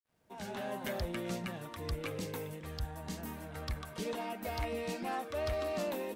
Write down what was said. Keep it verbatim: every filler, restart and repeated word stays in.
Kiradaye na pena, kiradaye na pena.